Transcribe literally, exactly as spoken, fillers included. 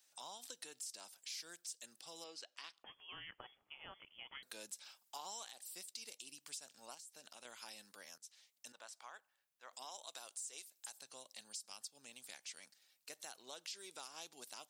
All the good stuff, shirts and polos, goods, all at fifty to eighty percent less than other high-end brands. And the best part? They're all about safe, ethical, and responsible manufacturing. Get that luxury vibe without